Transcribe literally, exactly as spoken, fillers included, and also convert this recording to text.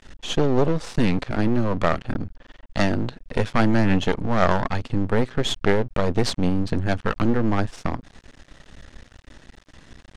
She'll little think I know about him, and, if I manage it well, I can break her spirit by this means and have her under my thumb.